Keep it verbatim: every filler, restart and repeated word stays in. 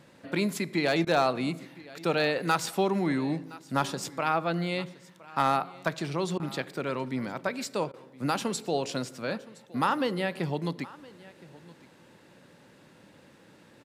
princípy a ideály, ktoré nás formujú, naše správanie a taktiež rozhodnutia, ktoré robíme. A takisto v našom spoločenstve máme nejaké hodnoty,